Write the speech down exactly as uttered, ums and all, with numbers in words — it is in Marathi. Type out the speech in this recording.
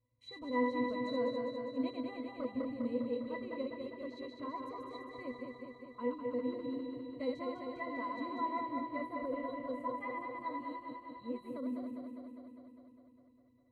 आयुष्यभराची बचत इलेक्ट्रॉनिक पद्धतीने एखादी व्यक्ती कशी काय जगू शकते आणि तरीही त्याच्यावर त्या लाजिरवाण्या कृत्याचा परिणाम कसा काय होत नाही हेच समजत नाही.